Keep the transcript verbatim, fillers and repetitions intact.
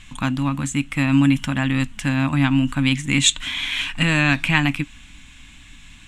dolgozik monitor előtt, olyan munkavégzést kell neki